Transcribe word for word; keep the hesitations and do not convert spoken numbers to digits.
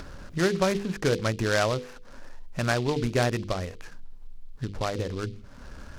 "Your advice is good, my dear Alice, and I will be guided by it," replied Edward.